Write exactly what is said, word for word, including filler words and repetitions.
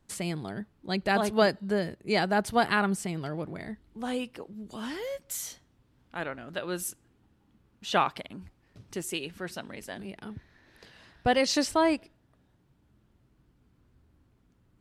Sandler. Like that's like, what the yeah, that's what Adam Sandler would wear. Like what? I don't know. That was shocking to see for some reason. Yeah. But it's just like